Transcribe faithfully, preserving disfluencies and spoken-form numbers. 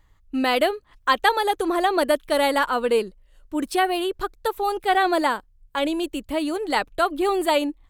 Madam, आता मला तुम्हाला मदत करायला आवडेल. पुढच्या वेळी फक्त फोन करा मला आणि मी तिथं येऊन लॅपटॉप घेऊन जाईन.